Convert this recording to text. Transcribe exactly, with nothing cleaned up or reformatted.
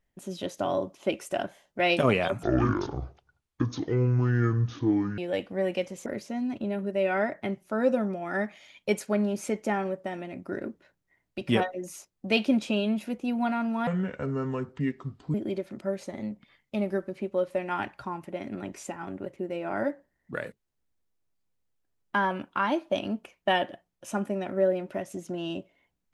This is just all fake stuff, right? Oh yeah. Oh yeah. It's only until you like really get to see a person that you know who they are. And furthermore, it's when you sit down with them in a group, because yep. they can change with you one-on-one and then like be a completely different person in a group of people if they're not confident and like sound with who they are. Right. Um, I think that something that really impresses me